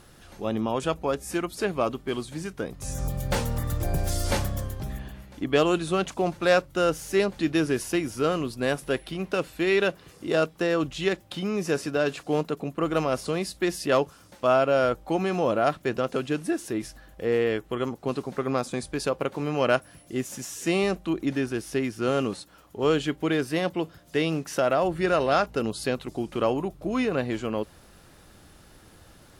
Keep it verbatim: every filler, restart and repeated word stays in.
O animal já pode ser observado pelos visitantes. E Belo Horizonte completa cento e dezesseis anos nesta quinta-feira e até o dia quinze a cidade conta com programação especial para comemorar, perdão, até o dia dezesseis, é, programa, conta com programação especial para comemorar esses cento e dezesseis anos. Hoje, por exemplo, tem Sarau Vira-Lata no Centro Cultural Urucuia, na Regional